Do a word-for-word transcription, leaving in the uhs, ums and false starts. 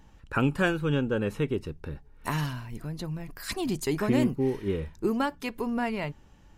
방탄소년단의 세계 재패. 아, 이건 정말 큰일이죠. 이거는 그리고, 예. 음악계뿐만이 아니라